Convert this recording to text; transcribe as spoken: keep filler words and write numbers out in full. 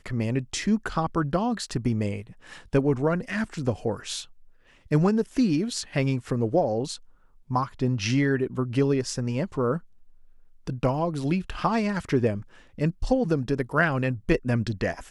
commanded two copper dogs to be made that would run after the horse. And when the thieves, hanging from the walls, mocked and jeered at Virgilius and the emperor, the dogs leaped high after them and pulled them to the ground and bit them to death.